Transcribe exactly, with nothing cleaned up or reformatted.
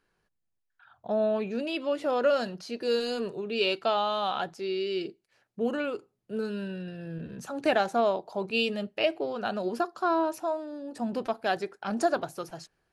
어, 유니버셜은 지금 우리 애가 아직 모르는 상태라서 거기는 빼고 나는 오사카 성 정도밖에 아직 안 찾아봤어, 사실.